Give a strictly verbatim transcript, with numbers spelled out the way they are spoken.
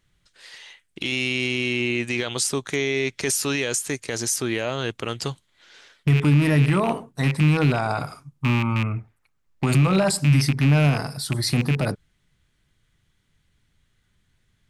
Y digamos tú que, qué estudiaste, qué has estudiado de pronto. Eh, pues mira, yo he tenido la, mm, pues no la disciplina suficiente para